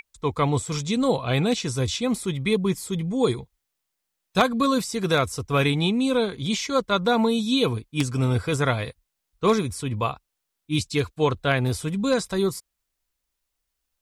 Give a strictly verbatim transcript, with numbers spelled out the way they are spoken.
что кому суждено, а иначе зачем судьбе быть судьбою? Так было всегда от сотворения мира, еще от Адама и Евы, изгнанных из рая. Тоже ведь судьба. И с тех пор тайной судьбы остается